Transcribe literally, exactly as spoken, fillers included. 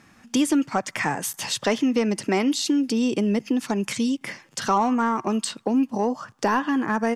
In diesem Podcast sprechen wir mit Menschen, die inmitten von Krieg, Trauma und Umbruch daran arbeiten,